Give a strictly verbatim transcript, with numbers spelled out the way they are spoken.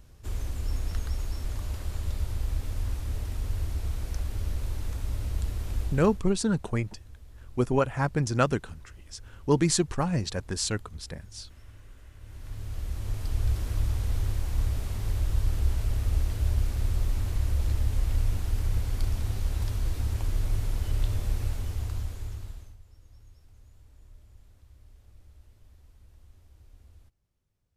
No person acquainted with what happens in other countries will be surprised at this circumstance.